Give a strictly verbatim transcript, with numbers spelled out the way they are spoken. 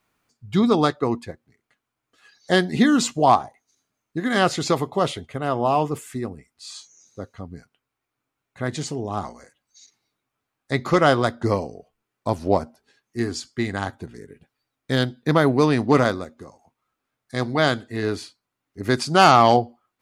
do the let go technique. And here's why. You're going to ask yourself a question. Can I allow the feelings that come in? Can I just allow it? And could I let go of what is being activated? And am I willing? Would I let go? And when is, if it's now,